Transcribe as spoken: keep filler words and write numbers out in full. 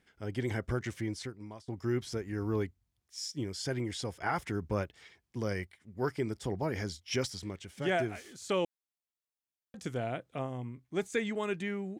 uh, getting hypertrophy in certain muscle groups that you're really, you know, setting yourself after, but like working the total body has just as much effective. Yeah, so to that, um, let's say you want to do